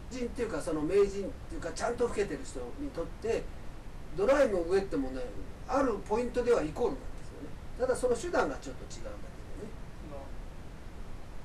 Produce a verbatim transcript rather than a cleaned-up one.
人っていうかその名人っていうかちゃんと老けてる人にとってドライの上ってもねあるポイントではイコールなんですよね。ただその手段がちょっと違うだけでね。